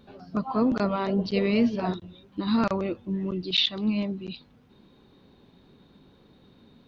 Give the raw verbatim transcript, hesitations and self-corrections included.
bakobwa banjye beza nahawe umugisha mwembi